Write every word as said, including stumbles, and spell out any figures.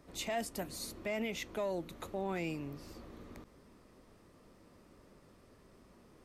chest of Spanish gold coins.